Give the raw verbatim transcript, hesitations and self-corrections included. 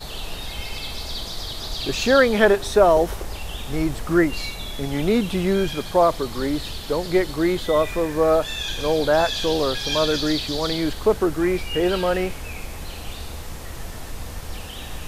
The shearing head itself needs grease, and you need to use the proper grease. Don't get grease off of uh, an old axle or some other grease. You want to use clipper grease, pay the money.